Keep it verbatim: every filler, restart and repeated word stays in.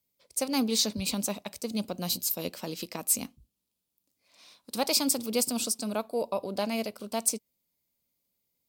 Chcę w najbliższych miesiącach aktywnie podnosić swoje kwalifikacje. W dwa tysiące dwudziestym szóstym roku o udanej rekrutacji